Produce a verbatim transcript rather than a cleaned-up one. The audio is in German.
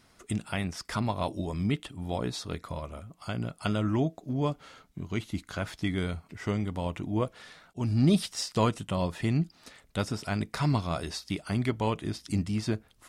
in eins Kamerauhr mit Voice Recorder, eine Analoguhr, eine richtig kräftige, schön gebaute Uhr, und nichts deutet darauf hin, dass es eine Kamera ist, die eingebaut ist in diese